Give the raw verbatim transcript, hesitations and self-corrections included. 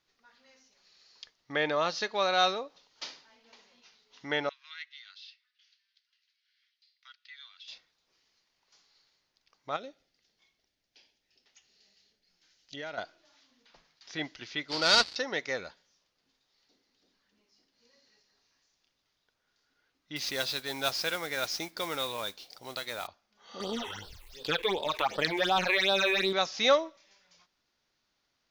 Magnesio. Menos A C cuadrado menos dos equis A C partido A C. ¿Vale? Y ahora simplifico una A C y me queda. Y si A C tiende a cero me queda cinco menos dos equis. ¿Cómo te ha quedado? Entonces tú o te aprendes las reglas de derivación